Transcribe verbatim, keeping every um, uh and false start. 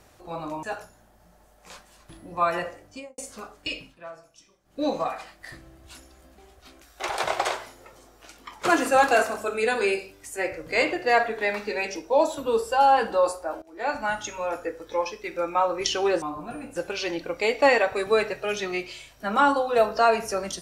Ponovo uvaljati tijesto i razvući u valjak. Znači sada kada smo formirali sve krokete, treba pripremiti veću posudu sa dosta ulja, znači morate potrošiti malo više ulja za malo mrvice za prženje kroketa, jer ako ih budete pržili na malo ulja u tavici, oni će